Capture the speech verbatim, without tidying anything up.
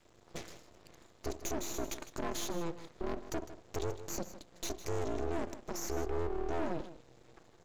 Тут чуть-чуть крашеная, но тут тридцать четыре лет, последний бой.